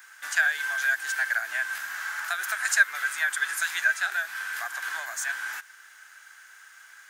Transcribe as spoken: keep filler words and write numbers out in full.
I może jakieś nagranie. Tam jest trochę ciemno, więc nie wiem, czy będzie coś widać, ale warto próbować, nie?